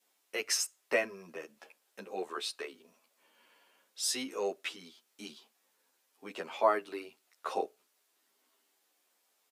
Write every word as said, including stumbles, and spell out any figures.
extended and overstaying. C O P E. We can hardly cope.